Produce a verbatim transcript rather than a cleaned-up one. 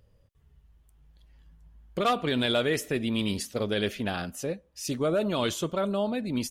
Proprio nella veste di ministro delle finanze si guadagnò il soprannome di mister